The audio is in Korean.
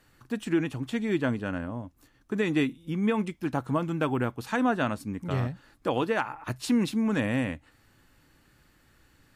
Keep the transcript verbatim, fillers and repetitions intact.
그때 출연이 정책위 의장이잖아요. 근데 이제 임명직들 다 그만둔다고 그래갖고 사임하지 않았습니까? 예. 근데 어제 아침 신문에